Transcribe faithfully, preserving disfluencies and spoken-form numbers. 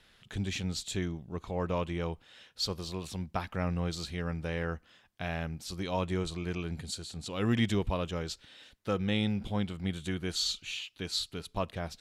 conditions to record audio, so there's a little, some background noises here and there, um, so the audio is a little inconsistent. So I really do apologize. The main point of me to do this sh- this this podcast